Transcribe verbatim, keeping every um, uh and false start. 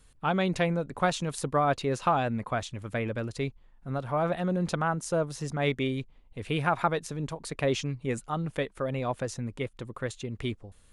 I maintain that the question of sobriety is higher than the question of availability, and that however eminent a man's services may be, if he have habits of intoxication, he is unfit for any office in the gift of a Christian people.